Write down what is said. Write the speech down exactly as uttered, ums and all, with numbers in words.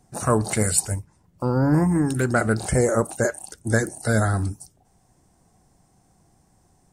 protesting. Mm-hmm. They about to tear up that that that um